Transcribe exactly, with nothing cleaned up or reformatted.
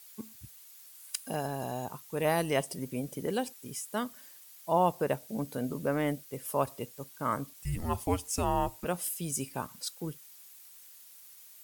ehm, acquerelli e altri dipinti dell'artista, opere appunto indubbiamente forti e toccanti, una forza però fisica, scul-